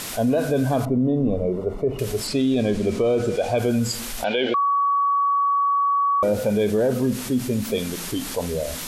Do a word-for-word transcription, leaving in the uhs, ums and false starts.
and let them have dominion over the fish of the sea, and over the birds of the heavens, and over the earth, and over every creeping thing that creeps on the earth.